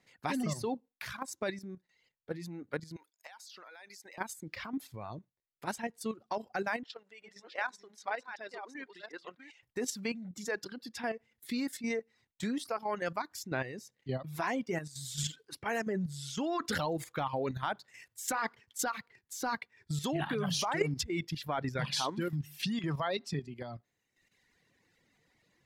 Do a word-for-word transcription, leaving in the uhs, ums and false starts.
Was genau. ich so krass bei diesem, bei diesem, bei diesem erst schon allein diesen ersten Kampf war, was halt so auch allein schon wegen diesem ersten und zweiten Teil so unüblich ist und deswegen dieser dritte Teil viel, viel düsterer und erwachsener ist, ja. weil der Spider-Man so draufgehauen hat, zack, zack, zack, so ja, gewalttätig war dieser das Kampf. Stimmt, viel gewalttätiger.